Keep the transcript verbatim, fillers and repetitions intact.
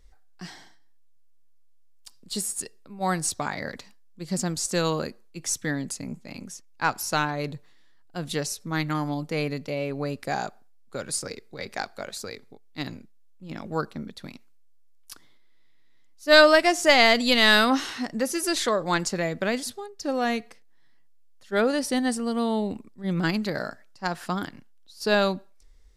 just more inspired because I'm still experiencing things outside of just my normal day-to-day wake up, go to sleep, wake up, go to sleep, and, you know, work in between. So like I said, you know, this is a short one today, but I just want to like throw this in as a little reminder to have fun. So